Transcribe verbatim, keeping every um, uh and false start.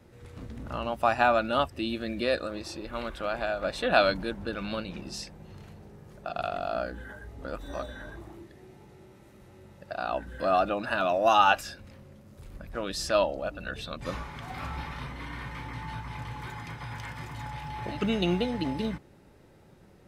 I don't know if I have enough to even get. Let me see. How much do I have? I should have a good bit of monies. Uh, where the fuck? Oh, well, I don't have a lot. I could always sell a weapon or something. Ding ding ding ding ding.